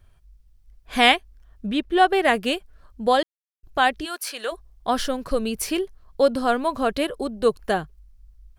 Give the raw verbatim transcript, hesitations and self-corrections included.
হ্যাঁ, বিপ্লবের আগে বলশেভিক পার্টিও ছিল অসংখ্য মিছিল ও ধর্মঘটের উদ্যোক্তা।